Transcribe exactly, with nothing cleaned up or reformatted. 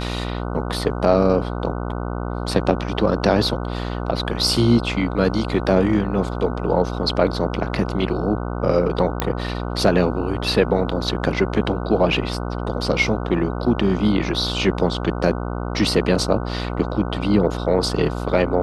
Donc c'est pas donc c'est pas plutôt intéressant. Parce que si tu m'as dit que tu as eu une offre d'emploi en France, par exemple, à quatre mille euros, euh, donc euh, salaire brut, c'est bon, dans ce cas, je peux t'encourager, en sachant que le coût de vie, je, je pense que t'as, tu sais bien ça, le coût de vie en France est vraiment